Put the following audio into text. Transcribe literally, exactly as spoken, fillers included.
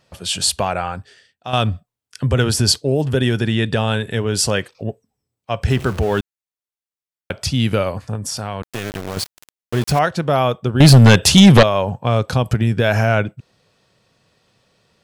It's just spot on. Um, but it was this old video that he had done. It was like a paperboard, a TiVo. That's how dated it was. We talked about the reason that TiVo, a company that had